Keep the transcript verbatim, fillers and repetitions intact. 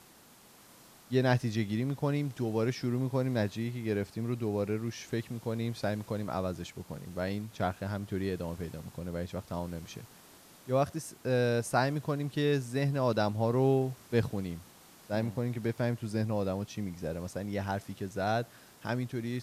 یه نتیجه گیری میکنیم، دوباره شروع میکنیم نتیجه‌ای که گرفتیم رو دوباره روش فکر میکنیم، سعی میکنیم عوضش بکنیم و این چرخه همینطوری ادامه پیدا میکنه و هیچ وقت تمام نمیشه. یا وقتی سعی میکنیم که ذهن آدم‌ها رو بخونیم، سعی میکنیم که بفهمیم تو ذهن آدم‌ها چی میگذره. مثلا یه حرفی که زد همینطوری